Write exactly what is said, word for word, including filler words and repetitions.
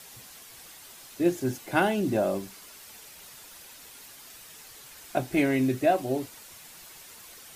This is kind of appearing the devil